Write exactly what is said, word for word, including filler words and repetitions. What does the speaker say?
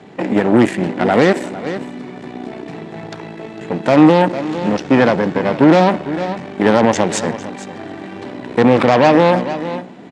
y el wifi a la vez. Soltando, nos pide la temperatura y le damos al set. Hemos grabado